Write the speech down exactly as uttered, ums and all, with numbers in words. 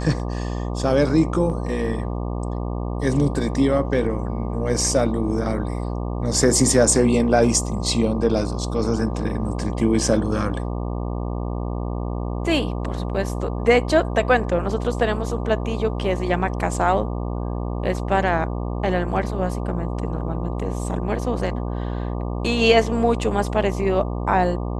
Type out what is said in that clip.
sabe rico, eh, es nutritiva, pero no es saludable. No sé si se hace bien la distinción de las dos cosas entre nutritivo y saludable. Sí, por supuesto. De hecho, te cuento, nosotros tenemos un platillo que se llama casado. Es para el almuerzo, básicamente. Normalmente es almuerzo o cena. Y es mucho más parecido al